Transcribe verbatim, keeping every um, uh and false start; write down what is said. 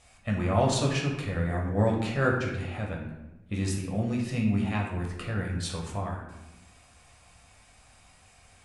And we also shall carry our moral character to heaven. It is the only thing we have worth carrying so far.